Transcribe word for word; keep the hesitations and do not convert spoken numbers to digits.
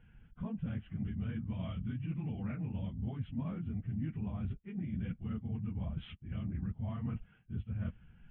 Contacts can be made via digital or analog voice modes and can utilize any network or device. The only requirement is to have